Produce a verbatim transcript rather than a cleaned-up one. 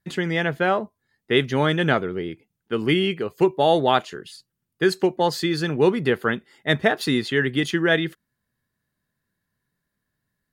Entering the N F L, they've joined another league, the League of Football Watchers. This football season will be different, and Pepsi is here to get you ready for